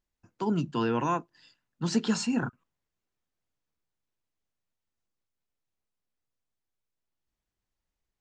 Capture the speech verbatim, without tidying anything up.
atónito, de verdad. No sé qué hacer.